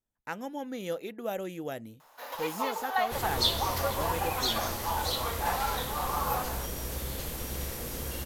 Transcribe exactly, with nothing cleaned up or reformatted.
Ang'o momiyo idwaro ywani? To ing'eyo kaka ochalo? Omedo penjo.